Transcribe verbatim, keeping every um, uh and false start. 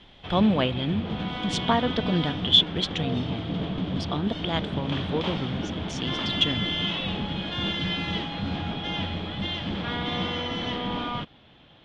Tom Whalen, in spite of the conductor's restraining him, was on the platform before the wheels had ceased to turn.